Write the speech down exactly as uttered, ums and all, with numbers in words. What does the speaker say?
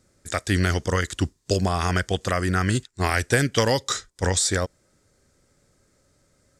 charitatívneho projektu Pomáhame potravinami. No a aj tento rok prosia